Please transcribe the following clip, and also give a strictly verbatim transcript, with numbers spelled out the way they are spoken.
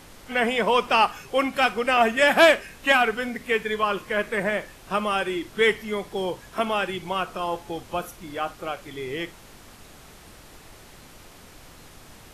नहीं होता। उनका गुनाह यह है कि अरविंद केजरीवाल कहते हैं हमारी बेटियों को, हमारी माताओं को बस की यात्रा के लिए एक